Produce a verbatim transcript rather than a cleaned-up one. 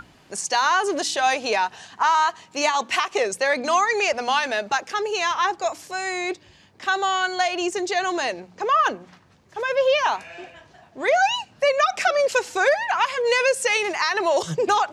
The stars of the show here are the alpacas. They're ignoring me at the moment, but come here, I've got food. Come on, ladies and gentlemen. Come on, come over here. Really? They're not coming for food? I have never seen an animal not